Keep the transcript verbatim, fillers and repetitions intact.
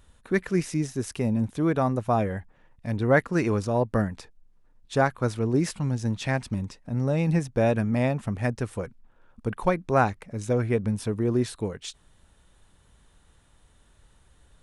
quickly seized the skin and threw it on the fire, and directly it was all burnt. Jack was released from his enchantment and lay in his bed a man from head to foot, but quite black as though he had been severely scorched.